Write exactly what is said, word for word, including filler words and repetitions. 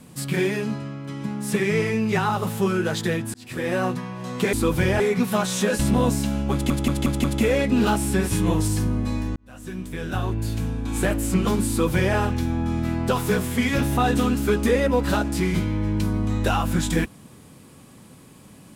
Das Kind, zehn Jahre Fulda, stellt sich quer so gegen Faschismus und gegen Rassismus. Da sind wir laut, setzen uns zur Wehr, doch für Vielfalt und für Demokratie, dafür steht